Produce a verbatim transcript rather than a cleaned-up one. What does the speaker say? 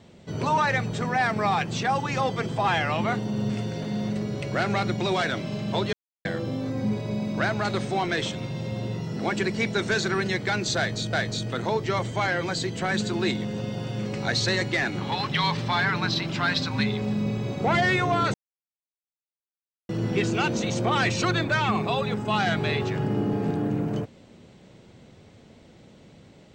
Blue item to Ramrod. Shall we open fire, over? Ramrod to blue item. Hold your fire. Ramrod to formation. I want you to keep the visitor in your gun sights, sights, but hold your fire unless he tries to leave. I say again, hold your fire unless he tries to leave. Why are you asking? It's Nazi spies. Shoot him down. Hold your fire, Major.